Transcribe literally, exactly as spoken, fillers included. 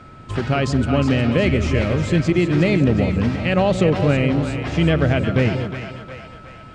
For Tyson's one-man Vegas show, since he didn't name the woman, and also claims she never had the baby.